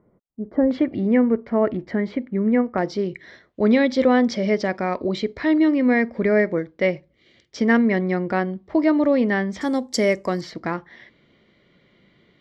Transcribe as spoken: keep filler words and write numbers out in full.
이천십이 년부터 이천십육 년까지 온열질환 재해자가 오십팔 명임을 고려해 볼 때 지난 몇 년간 폭염으로 인한 산업재해 건수가